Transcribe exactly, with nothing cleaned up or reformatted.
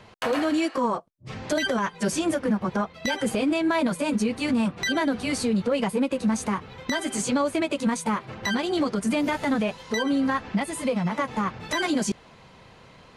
恋の入港。トイとは女神族のこと。約せんねんまえのせんじゅうきゅうねん、今の九州にトイが攻めてきました。まず対馬を攻めてきました。あまりにも突然だったので、島民はなすすべがなかった。かなりの